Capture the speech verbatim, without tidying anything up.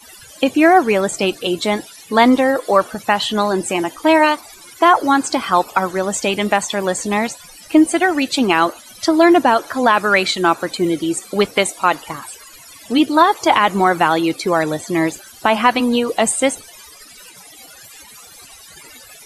If you're a real estate agent, lender, or professional in Santa Clara that wants to help our real estate investor listeners, consider reaching out to learn about collaboration opportunities with this podcast. We'd love to add more value to our listeners by having you assist